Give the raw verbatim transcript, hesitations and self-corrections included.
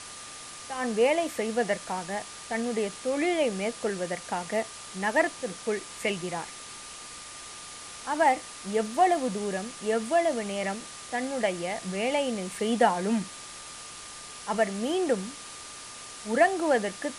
தான் வேலை செய்வதற்காக, தன்னுடைய தொழிலை மேற்கொள்வதற்காக நகரத்திற்குள் செல்கிறார். அவர் எவ்வளவு தூரம் எவ்வளவு நேரம் தன்னுடைய வேலையினை செய்தாலும் அவர் மீண்டும் உறங்குவதற்கு